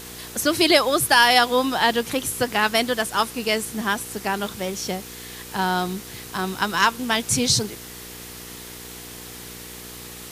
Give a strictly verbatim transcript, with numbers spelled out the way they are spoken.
So viele Ostereier rum, äh, du kriegst sogar, wenn du das aufgegessen hast, sogar noch welche ähm, ähm, am Abendmahltisch. Und